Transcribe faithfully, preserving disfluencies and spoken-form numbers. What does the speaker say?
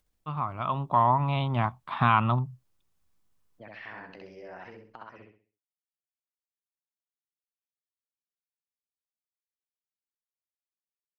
Tôi hỏi là ông có nghe nhạc Hàn không? Nhạc Hàn thì à, hiện tại